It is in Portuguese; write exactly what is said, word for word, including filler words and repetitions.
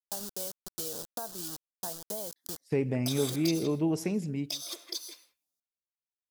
Sabe o Tiny Desk? Sei bem, eu vi o do Sam Smith.